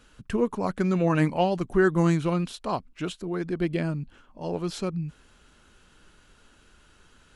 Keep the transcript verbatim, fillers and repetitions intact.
Two o'clock in the morning, all the queer goings-on stopped just the way they began, all of a sudden.